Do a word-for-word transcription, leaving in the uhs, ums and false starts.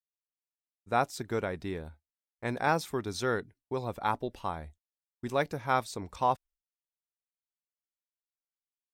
That's a good idea. And as for dessert, we'll have apple pie. We'd like to have some coffee.